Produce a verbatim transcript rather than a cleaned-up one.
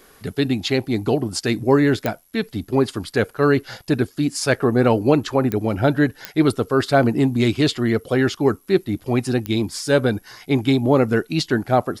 Defending champion Golden State Warriors got fifty points from Steph Curry to defeat Sacramento one twenty to one hundred. It was the first time in N B A history a player scored fifty points in a Game seven. In Game one of their Eastern Conference